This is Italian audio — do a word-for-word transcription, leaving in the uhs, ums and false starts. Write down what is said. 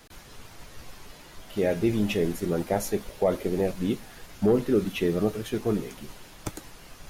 Che a De Vincenzi mancasse qualche venerdì, molti lo dicevano tra i suoi colleghi.